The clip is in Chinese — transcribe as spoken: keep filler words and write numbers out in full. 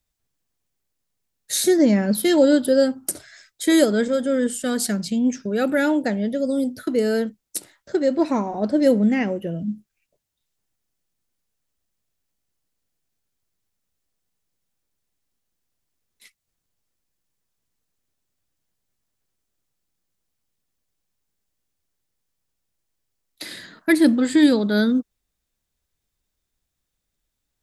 是的呀，所以我就觉得，其实有的时候就是需要想清楚，要不然我感觉这个东西特别特别不好，特别无奈，我觉得。而且不是有的